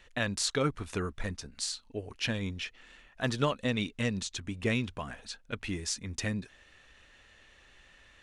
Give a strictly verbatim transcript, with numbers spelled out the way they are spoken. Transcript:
and scope of the repentance or change, and not any end to be gained by it, appears intended.